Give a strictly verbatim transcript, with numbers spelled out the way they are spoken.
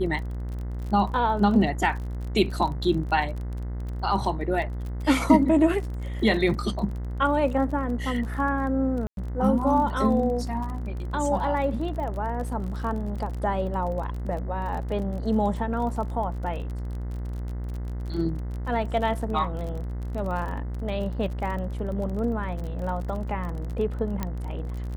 ที่ไหมนอกนอกเหนือจากติดของกินไปก็เอาคอมไปด้วยเอาคอมไปด้วยอย่าลืมคอมเอาเอกสารสำคัญแล้วก็เอาเอาอะไรที่แบบว่าสำคัญกับใจเราอะแบบว่าเป็น emotional support ไปอะไรก็ได้สักอย่างนึงแบบว่าในเหตุการณ์ชุลมุนวุ่นวายอย่างนี้เราต้องการที่พึ่งทางใจนะ